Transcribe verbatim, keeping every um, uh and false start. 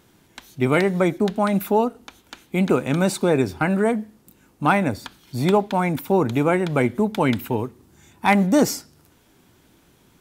divided by two point four into m s square is one hundred minus zero point four divided by two point four, and this